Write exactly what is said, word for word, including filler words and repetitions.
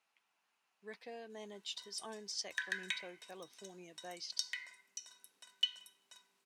Ricker managed his own Sacramento, California based